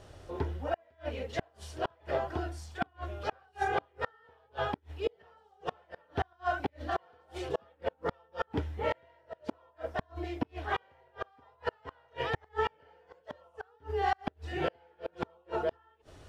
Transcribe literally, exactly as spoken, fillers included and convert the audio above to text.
Well, you're just like a good strong just like my mother. You know like I love you, love you like a brother. Never talk about me behind my back. Never talk about me.